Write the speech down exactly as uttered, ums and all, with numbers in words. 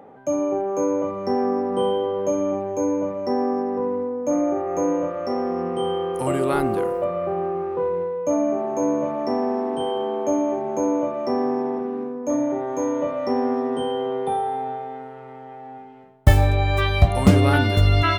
Audiolander. Audiolander.